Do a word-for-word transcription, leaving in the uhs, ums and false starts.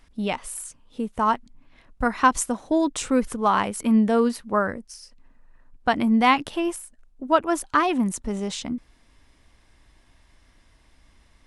Yes, he thought, perhaps the whole truth lies in those words. But in that case, what was Ivan's position?